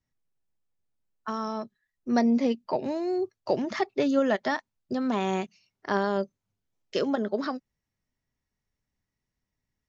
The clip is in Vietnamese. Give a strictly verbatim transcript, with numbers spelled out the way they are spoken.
Ờ, mình thì cũng cũng thích đi du lịch á, nhưng mà, ờ, kiểu, mình cũng hông